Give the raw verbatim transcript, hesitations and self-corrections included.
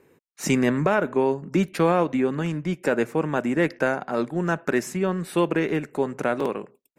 Sin embargo, dicho audio no indica de forma directa alguna presión sobre el contralor.